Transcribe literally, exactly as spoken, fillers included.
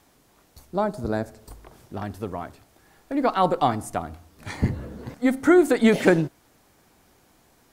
Line to the left, line to the right. Then you've got Albert Einstein. You've proved that you can